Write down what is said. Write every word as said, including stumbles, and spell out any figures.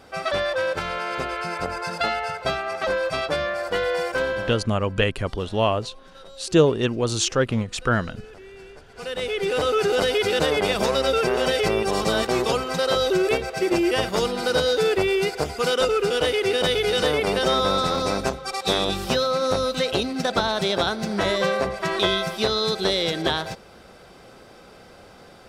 Does not obey Kepler's laws. Still, it was a striking experiment.